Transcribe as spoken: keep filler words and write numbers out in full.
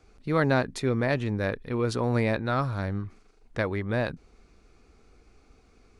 You are not to imagine that it was only at Nauheim that we met.